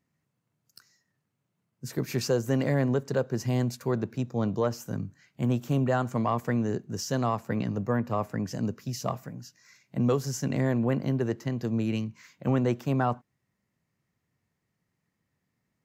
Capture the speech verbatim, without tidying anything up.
The scripture says, then Aaron lifted up his hands toward the people and blessed them. And he came down from offering the, the sin offering and the burnt offerings and the peace offerings. And Moses and Aaron went into the tent of meeting. And when they came out,